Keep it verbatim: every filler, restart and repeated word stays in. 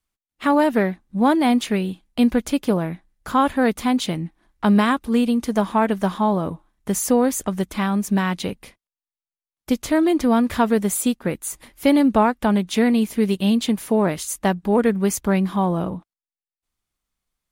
However, one entry, in particular, caught her attention, a map leading to the heart of the hollow, the source of the town's magic. Determined to uncover the secrets, Finn embarked on a journey through the ancient forests that bordered Whispering Hollow.